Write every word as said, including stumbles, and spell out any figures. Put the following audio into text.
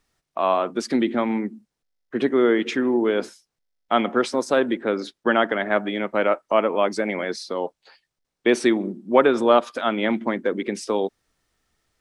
Uh, this can become particularly true with on the personal side because we're not going to have the unified audit logs anyways. So basically what is left on the endpoint that we can still